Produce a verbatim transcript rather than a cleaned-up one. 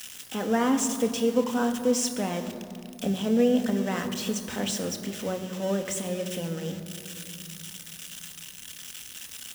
At last the tablecloth was spread, and Henry unwrapped his parcels before the whole excited family.